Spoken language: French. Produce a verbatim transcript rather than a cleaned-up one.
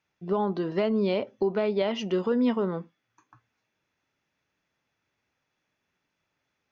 Ban de Vagney au bailliage de Remiremont.